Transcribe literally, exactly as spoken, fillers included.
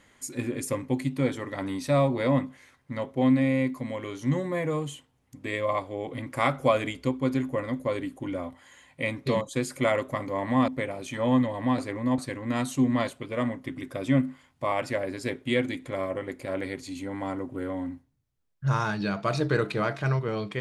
es- está un poquito desorganizado, weón. No pone como los números debajo, en cada cuadrito pues del cuaderno cuadriculado. Sí. Entonces, claro, cuando vamos a operación o vamos a hacer una, hacer una suma después de la multiplicación, parce, a veces se pierde y claro, le queda el ejercicio malo, weón. Ah, ya, parce, pero qué bacano, weón, que